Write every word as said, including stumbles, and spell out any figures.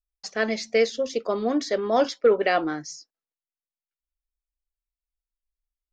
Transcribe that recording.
bastant estesos i comuns en molts programes.